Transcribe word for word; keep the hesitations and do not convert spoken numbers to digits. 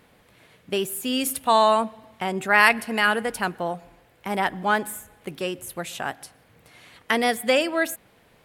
They seized Paul and dragged him out of the temple, and at once the gates were shut. And as they were